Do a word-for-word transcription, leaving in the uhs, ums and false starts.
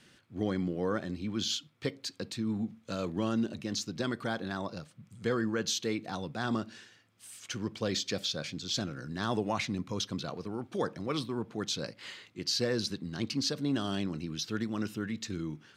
Roy Moore, and he was picked to uh, run against the Democrat in Al- a very red state, Alabama, f- to replace Jeff Sessions as senator. Now the Washington Post comes out with a report. And what does the report say? It says that in nineteen seventy-nine, when he was thirty-one or thirty-two,